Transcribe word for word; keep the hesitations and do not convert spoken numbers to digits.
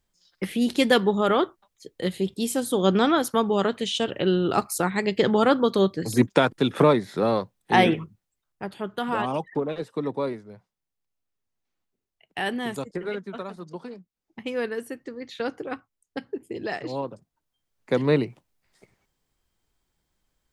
في كده بهارات في كيسة صغننة اسمها بهارات الشرق الأقصى، حاجة كده، بهارات دي بطاطس. بتاعت الفرايز، اه اوكي. أيوة، هتحطها ده عليه. عراق كويس، كله كويس ده. أنا ست متأكدة ان بيت انت بتعرفي شاطرة. تطبخي؟ أيوة، أنا ست بيت شاطرة. متقلقش. واضح. كملي.